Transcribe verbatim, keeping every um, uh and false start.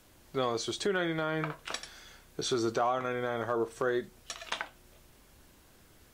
No, this was two ninety-nine. This was a dollar ninety-nine at Harbor Freight.